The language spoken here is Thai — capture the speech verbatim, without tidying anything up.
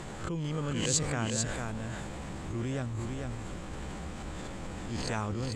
พรุ่งนี้มันมาหยุดราชการนะรู้หรือยังรู้หรือยังหยุดยาวด้วย